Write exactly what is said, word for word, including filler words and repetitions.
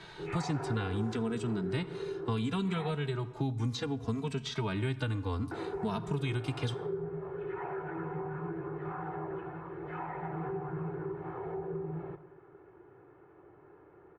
퍼센트나 인정을 해줬는데 어, 이런 결과를 내놓고 문체부 권고 조치를 완료했다는 건 뭐 앞으로도 이렇게 계속